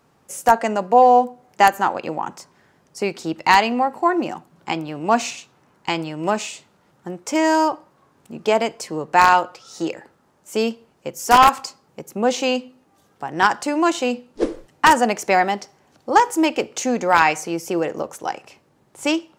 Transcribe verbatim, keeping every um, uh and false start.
stuck in the bowl. That's not what you want. So you keep adding more cornmeal and you mush and you mush until you get it to about here. See, it's soft, it's mushy, but not too mushy. As an experiment, let's make it too dry so you see what it looks like. See?